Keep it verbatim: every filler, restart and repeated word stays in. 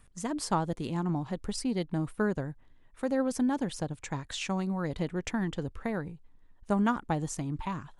Zeb saw that the animal had proceeded no further, for there was another set of tracks showing where it had returned to the prairie, though not by the same path.